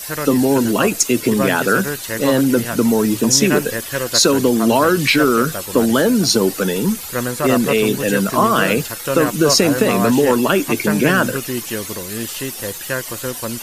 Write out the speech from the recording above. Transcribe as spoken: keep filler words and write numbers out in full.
the more light it can gather, and the, the more you can see with it. So the larger the lens opening in, a, in an eye, the, the same thing, the more light it can gather.